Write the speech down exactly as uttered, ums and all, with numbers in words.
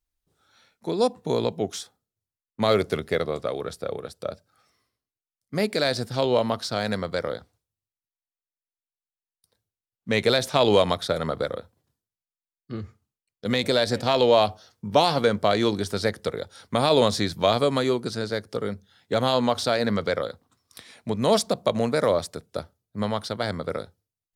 Kun loppujen lopuksi, mä oon yrittänyt kertoa tätä uudestaan ja uudestaan, että meikäläiset haluaa maksaa enemmän veroja. Meikäläiset haluaa maksaa enemmän veroja. Hmm. Ja meikäläiset haluaa vahvempaa julkista sektoria. Mä haluan siis vahvemman julkisen sektorin ja mä haluan maksaa enemmän veroja. Mutta nostappa mun veroastetta, niin mä maksan vähemmän veroja.